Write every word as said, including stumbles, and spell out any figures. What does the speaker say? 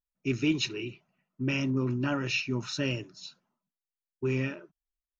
Eventually, man will nourish your sands, where